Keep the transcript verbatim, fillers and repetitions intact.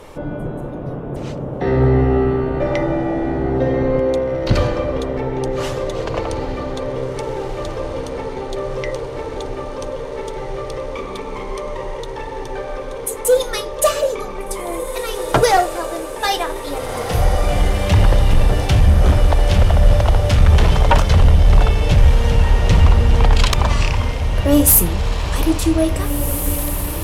Gracie, why did you wake up?